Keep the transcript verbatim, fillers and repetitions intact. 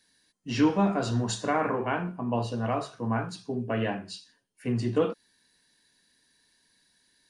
Juba es mostrà arrogant amb els generals romans pompeians, fins i tot